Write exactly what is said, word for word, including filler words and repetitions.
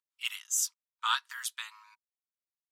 It is. But there's been